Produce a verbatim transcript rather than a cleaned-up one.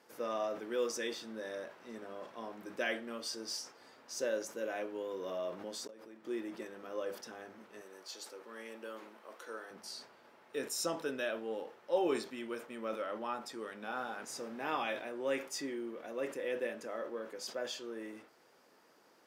Uh, the realization that, you know, um, the diagnosis says that I will uh, most likely bleed again in my lifetime, and it's just a random occurrence. It's something that will always be with me whether I want to or not. So now I, I like to I like to add that into artwork, especially